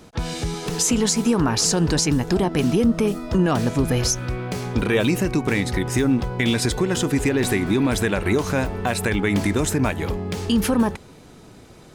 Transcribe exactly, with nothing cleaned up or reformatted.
Si los idiomas son tu asignatura pendiente, no lo dudes. Realiza tu preinscripción en las escuelas oficiales de idiomas de La Rioja hasta el veintidós de mayo. Infórmate